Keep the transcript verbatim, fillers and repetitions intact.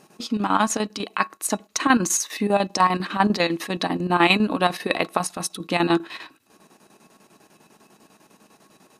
Maße die Akzeptanz für dein Handeln, für dein Nein oder für etwas, was du gerne